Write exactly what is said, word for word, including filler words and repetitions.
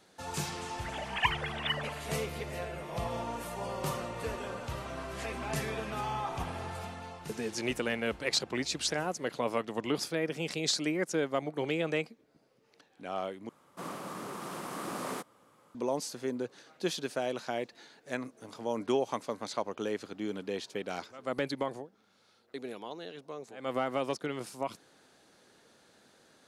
Ik geef je er hoofd voor terug. Geef mij de nacht. Het is niet alleen extra politie op straat, maar ik geloof ook er wordt luchtverdediging geïnstalleerd. Uh, waar moet ik nog meer aan denken? Nou, ik moet balans te vinden tussen de veiligheid en een gewoon doorgang van het maatschappelijk leven gedurende deze twee dagen. Waar, waar bent u bang voor? Ik ben helemaal nergens bang voor. Nee, maar waar, wat kunnen we verwachten?